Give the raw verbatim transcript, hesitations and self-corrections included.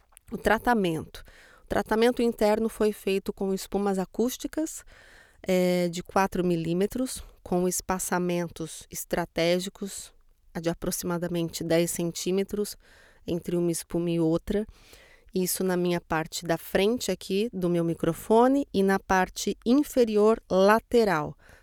O tratamento. O tratamento interno foi feito com espumas acústicas é, de quatro milímetros, com espaçamentos estratégicos de aproximadamente dez centímetros entre uma espuma e outra. Isso na minha parte da frente aqui do meu microfone e na parte inferior lateral,